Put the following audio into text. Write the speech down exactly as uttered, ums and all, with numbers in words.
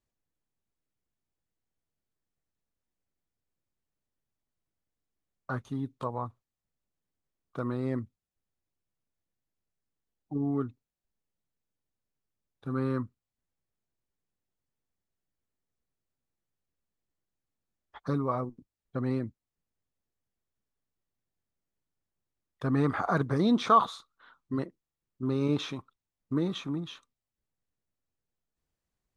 اكيد طبعا. تمام. قول. تمام. حلو قوي. تمام. تمام، أربعين شخص. م... ماشي. ماشي ماشي.